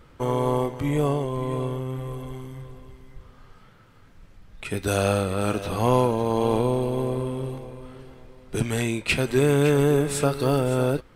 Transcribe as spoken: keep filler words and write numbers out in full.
بیا که دردها به میکده فقط